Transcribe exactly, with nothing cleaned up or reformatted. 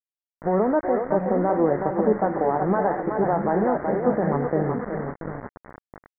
Borondatezko soldaduek osatutako armada txiki bat baino ez dute mantendu.